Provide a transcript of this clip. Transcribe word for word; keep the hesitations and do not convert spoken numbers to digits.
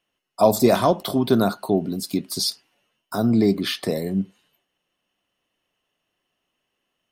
Auf der Hauptroute nach Koblenz gibt es Anlegestellen.